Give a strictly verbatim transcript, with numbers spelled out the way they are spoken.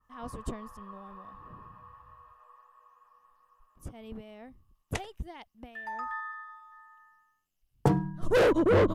The house returns to normal. Teddy bear. Take that, bear.